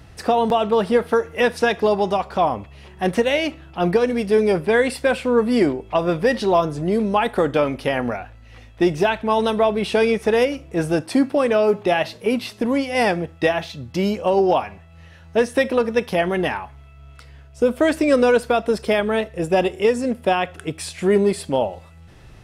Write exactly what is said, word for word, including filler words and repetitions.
It's Colin Bodbill here for I F S E C Global dot com, and today I'm going to be doing a very special review of Avigilon's new microdome camera. The exact model number I'll be showing you today is the two point oh H three M D zero one. Let's take a look at the camera now. So the first thing you'll notice about this camera is that it is in fact extremely small.